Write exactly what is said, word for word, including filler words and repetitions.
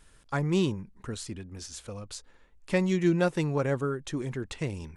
"I mean," proceeded Missus Phillips, "can you do nothing whatever to entertain